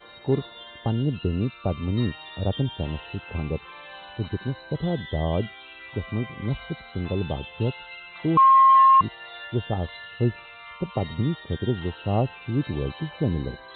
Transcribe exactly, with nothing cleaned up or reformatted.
کوٚر پننہِ بیٚنہِ پدمِنی رتن سینس سۭتۍ خاندر تہٕ دِتنَس سٮ۪ٹھاہ داج یَتھ منز نٮ۪صفہٕ سِنگل بادشاہت ژور زٕ ساس ۂسۍ تہٕ پدمِنی خٲطرٕ زٕ ساس شیٖتھ وٲلۍ تہِ شٲمِل ٲسۍ۔